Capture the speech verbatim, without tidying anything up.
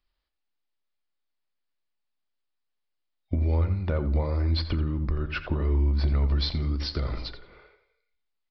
One that winds through birch groves and over smooth stones,